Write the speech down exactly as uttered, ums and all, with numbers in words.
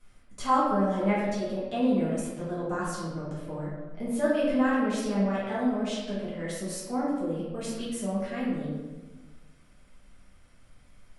The tall girl had never taken any notice of the little Boston girl before, and Sylvia could not understand why Elinor should look at her so scornfully or speak so unkindly.